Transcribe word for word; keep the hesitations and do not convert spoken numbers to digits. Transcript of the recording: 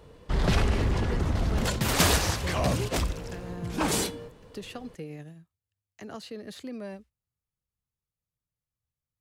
Uh, te chanteren. En als je een slimme